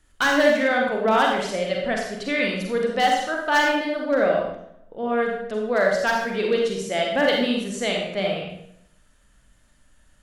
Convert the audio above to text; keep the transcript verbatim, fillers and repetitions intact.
I heard your Uncle Roger say that Presbyterians were the best for fighting in the world. Or the worst, I forget which he said, but it means the same thing.